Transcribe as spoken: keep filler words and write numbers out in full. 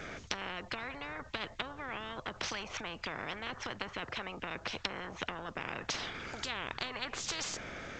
a gardener, but overall a placemaker, and that's what this upcoming book is all about. Yeah, and it's just